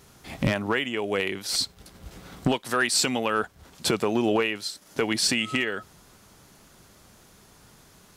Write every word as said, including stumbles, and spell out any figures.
and radio waves look very similar to the little waves that we see here.